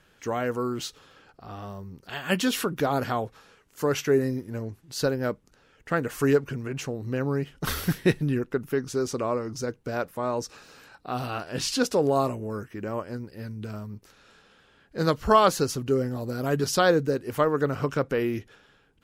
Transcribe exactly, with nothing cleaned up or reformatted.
drivers. Um, I, I just forgot how frustrating, you know, setting up, trying to free up conventional memory in your config sys and auto exec bat files. Uh, it's just a lot of work, you know, and, and, um, in the process of doing all that, I decided that if I were going to hook up a